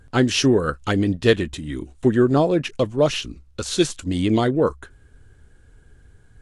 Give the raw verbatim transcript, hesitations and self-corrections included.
I'm sure I'm indebted to you for your knowledge of Russian. Assist me in my work.